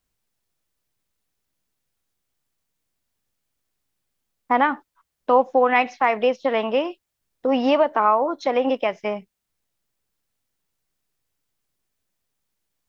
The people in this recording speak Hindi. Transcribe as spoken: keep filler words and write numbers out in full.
है ना? तो फोर नाइट्स फाइव डेज चलेंगे। तो ये बताओ चलेंगे कैसे?